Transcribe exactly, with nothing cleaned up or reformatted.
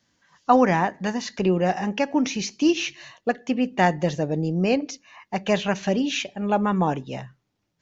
Haurà de descriure en què consistix l'activitat d'esdeveniments a què es referix en la memòria.